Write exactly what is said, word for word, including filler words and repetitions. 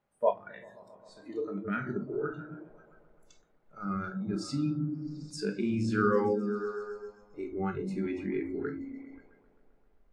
five. So if you look on the back of the board, uh, you'll see it's a A zero, A one, A two, A three, A four.